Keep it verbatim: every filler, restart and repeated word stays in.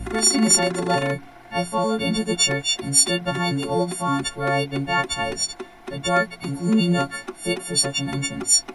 The fall into the church and stood behind the old font where I'd been baptized. The dark and gloomy nook, fit for such an entrance.